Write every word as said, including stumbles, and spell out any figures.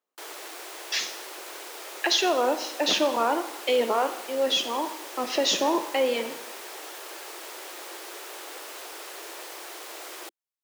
Acuɣef, acuɣer, ayɣer, iwacu, ɣef wacu, ayen.